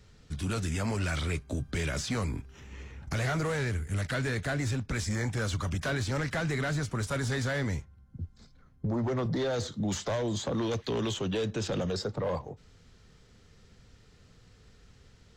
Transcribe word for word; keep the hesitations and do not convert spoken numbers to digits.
diríamos la recuperación. Alejandro Eder, el alcalde de Cali, es el presidente de Azucapitales. Señor alcalde, gracias por estar en seis A M. Muy buenos días, Gustavo. Un saludo a todos los oyentes, a la mesa de trabajo.